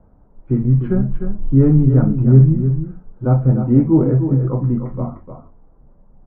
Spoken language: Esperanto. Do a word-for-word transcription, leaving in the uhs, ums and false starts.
Feliĉe, kiel mi jam diris, la fendego estis oblikva.